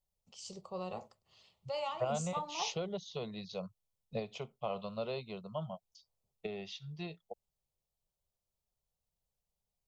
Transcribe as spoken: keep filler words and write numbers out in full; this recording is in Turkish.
kişilik olarak. Ve yani Yani insanlar şöyle söyleyeceğim. E, çok pardon araya girdim ama e, şimdi